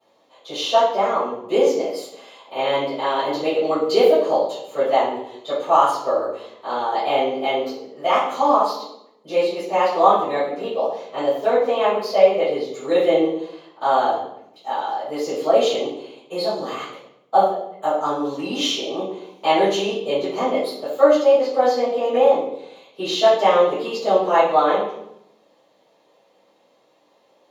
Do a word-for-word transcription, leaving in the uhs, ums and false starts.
to shut down business and uh, and to make it more difficult for them to prosper. Uh, and and that cost, Jason, gets passed along to the American people. And the third thing I would say that has driven uh, uh, this inflation is a lack of, of unleashing energy independence. The first day this president came in, he shut down the Keystone Pipeline.